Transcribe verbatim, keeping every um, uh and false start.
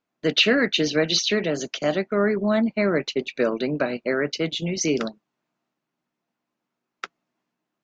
The church is registered as a Category one heritage building by Heritage New Zealand.